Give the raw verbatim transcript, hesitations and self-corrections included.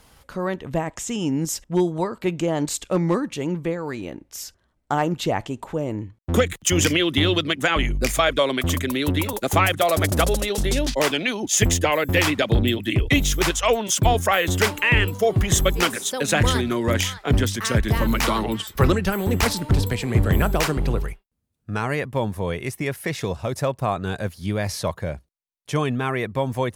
Current vaccines will work against emerging variants. I'm Jackie Quinn. Quick, choose a meal deal with McValue. The five dollar McChicken meal deal, the five dollar McDouble meal deal, or the new six dollar Daily Double meal deal. Each with its own small fries, drink, and four-piece McNuggets. So There's actually no rush. I'm just excited for McDonald's. For a limited time only, prices and participation may vary. Not valid for McDelivery. Marriott Bonvoy is the official hotel partner of U S Soccer. Join Marriott Bonvoy